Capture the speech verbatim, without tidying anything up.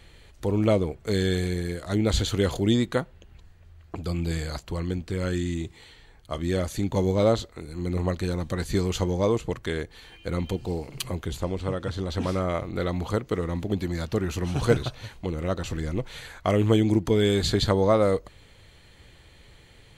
Por un lado, eh, hay una asesoría jurídica, donde actualmente hay había cinco abogadas, menos mal que ya han aparecido dos abogados, porque era un poco, aunque estamos ahora casi en la semana de la mujer, pero era un poco intimidatorio, son mujeres. Bueno, era la casualidad, ¿no? Ahora mismo hay un grupo de seis abogadas.